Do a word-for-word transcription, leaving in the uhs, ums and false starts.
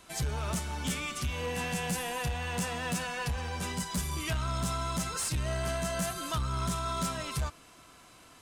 这一天，让血埋葬。